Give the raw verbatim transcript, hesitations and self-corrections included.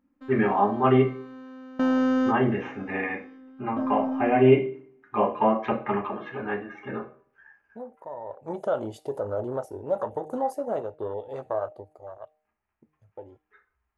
アニメはあんまりないですね。なんか流行りが変わっちゃったのかもしれないですけど。なんか見たりしてたのあります？なんか僕の世代だとエヴァとか、やっぱり